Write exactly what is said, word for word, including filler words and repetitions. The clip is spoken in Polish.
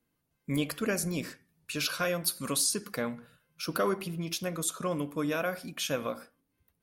"Niektóre z nich, pierzchając w rozsypkę, szukały piwniczego schronu po jarach i krzewach."